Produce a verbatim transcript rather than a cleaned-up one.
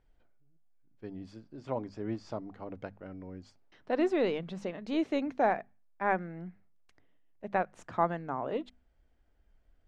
venues, as long as there is some kind of background noise. That is really interesting. Do you think that um, that that's common knowledge?